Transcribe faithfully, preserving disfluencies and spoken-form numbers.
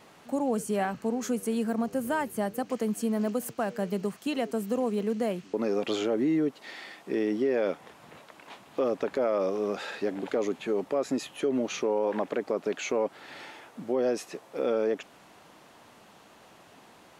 Корозія, порушується її герметизація, це потенційна небезпека для довкілля та здоров'я людей. Вони ржавіють, є така, як би кажуть, опасність в цьому, що, наприклад, якщо боязнь,